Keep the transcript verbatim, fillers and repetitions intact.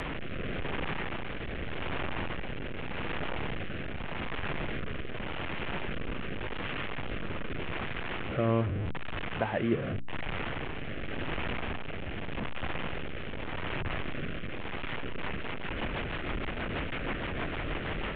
اه ده حقيقة.